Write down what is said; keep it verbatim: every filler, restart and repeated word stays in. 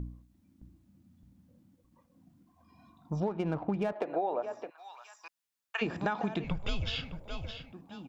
Вове, нахуя ты голос? Их, нахуй ты тупишь?